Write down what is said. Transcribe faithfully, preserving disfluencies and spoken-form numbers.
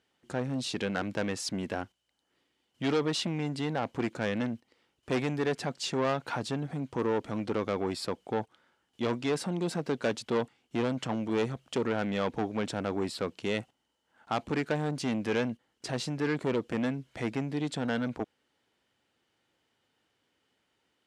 현실은 암담했습니다. 유럽의 식민지인 아프리카에는 백인들의 착취와 갖은 횡포로 병들어가고 있었고 여기에 선교사들까지도 이런 정부에 협조를 하며 복음을 전하고 있었기에 아프리카 현지인들은 자신들을 괴롭히는 백인들이 전하는 복